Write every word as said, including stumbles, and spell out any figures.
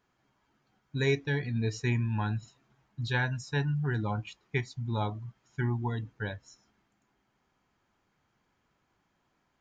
Later in the same month, Jansen relaunched his blog through WordPress.